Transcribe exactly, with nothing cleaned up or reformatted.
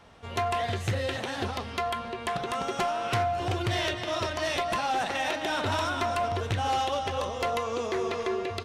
कैसे हैं हम, तूने तो देखा है जहां, बताओ तो